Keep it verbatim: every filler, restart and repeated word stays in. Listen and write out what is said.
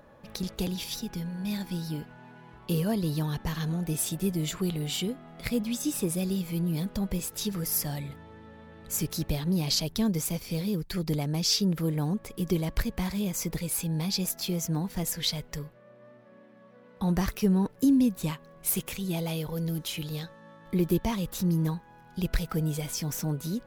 qu'il qualifiait de merveilleux. Éole, ayant apparemment décidé de jouer le jeu, réduisit ses allées et venues intempestives au sol, ce qui permit à chacun de s'affairer autour de la machine volante et de la préparer à se dresser majestueusement face au château. « Embarquement immédiat !» s'écria l'aéronaute Julien. « Le départ est imminent, les préconisations sont dites,